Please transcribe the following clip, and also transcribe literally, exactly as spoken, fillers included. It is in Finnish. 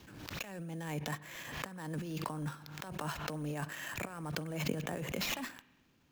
käymme näitä tämän viikon tapahtumia Raamatun lehdiltä yhdessä